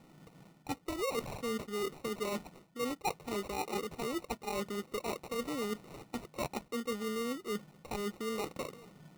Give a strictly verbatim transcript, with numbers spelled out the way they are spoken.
Australia is keen to suggest limited closure and Chinese authorities to add closure rules as part of intervening with quarantine methods.